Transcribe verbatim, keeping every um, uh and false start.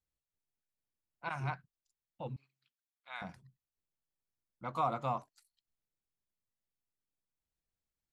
อ่าฮะผมอ่าแล้วก็แล้วก็